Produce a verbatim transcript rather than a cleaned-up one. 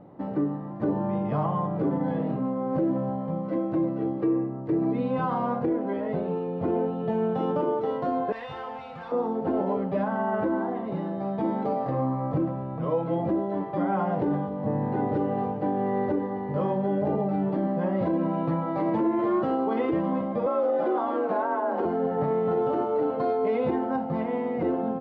Beyond the rain, beyond the rain, there'll be no more dying, no more crying, no more pain. When we put our lives in the hands